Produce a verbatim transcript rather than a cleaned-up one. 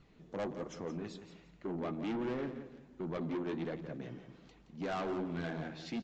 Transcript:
prou persones que ho van viure, que ho van viure directament. Hi ha un sitio